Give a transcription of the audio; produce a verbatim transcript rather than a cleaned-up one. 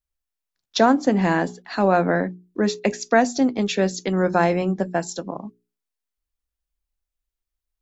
Johnson has, however, expressed an interest in reviving the festival.